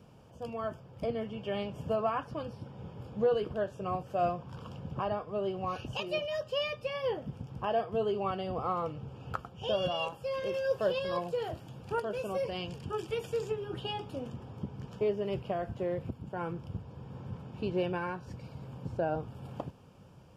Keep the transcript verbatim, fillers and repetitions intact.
some more energy drinks. The last one's really personal, so I don't really want to. It's a new character. I don't really want to um show it off. It's personal, personal thing. But this is a new character. Here's a new character from P J Masks. So.